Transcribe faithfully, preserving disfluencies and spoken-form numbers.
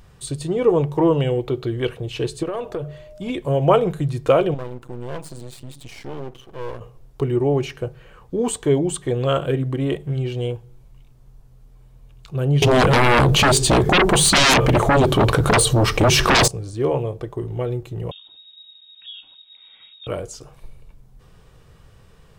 сатинирован, кроме вот этой верхней части ранта. И а, маленькой детали, маленького нюанса здесь есть еще вот а, полировочка. Узкая-узкая на ребре нижней. На нижней а, части корпуса переходит вот как раз в ушки. Очень классно сделано, такой маленький нюанс. Нравится.